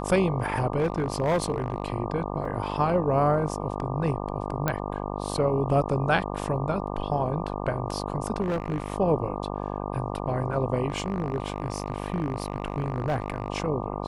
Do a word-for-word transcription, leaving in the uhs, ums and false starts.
same habit is also indicated by a high rise of the nape of the neck, so that the neck from that point bends considerably forward, and by an elevation which is diffused between the neck and shoulders.